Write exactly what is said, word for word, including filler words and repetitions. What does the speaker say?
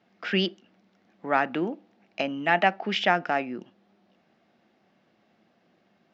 Crepe, Ladoo, and Nanakusa Gayu.